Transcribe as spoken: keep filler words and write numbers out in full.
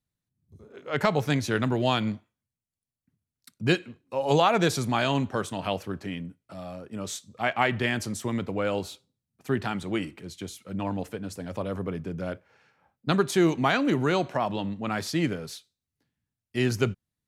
a couple things here. Number one, th- a lot of this is my own personal health routine. Uh, you know, I, I dance and swim at the Whales three times a week. It's just a normal fitness thing. I thought everybody did that. Number two, my only real problem when I see this is the